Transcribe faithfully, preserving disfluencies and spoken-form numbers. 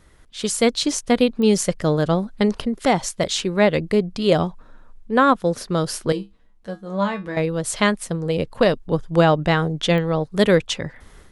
She said she studied music a little and confessed that she read a good deal, novels mostly, though the library was handsomely equipped with well-bound general literature.